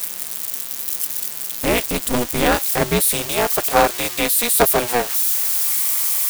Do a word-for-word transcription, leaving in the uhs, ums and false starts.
ਇਹ Ethiopia Abyssinia ਪਠਾਰ ਦੀ ਦੇਸੀ ਸਫਲ ਹੈ।